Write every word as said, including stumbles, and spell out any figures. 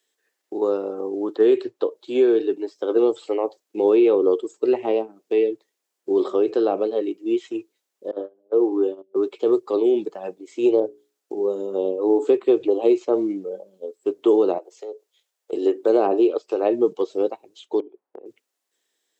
و... وطريقة التقطير اللي بنستخدمها في الصناعات الكيماوية والعطور في كل حاجة حرفيا، والخريطة اللي عملها الإدريسي، آه، و- وكتاب القانون بتاع ابن سينا، و- وفكر ابن الهيثم آه، في الضوء والعدسات اللي اتبنى عليه أصلا علم البصريات حديث كله.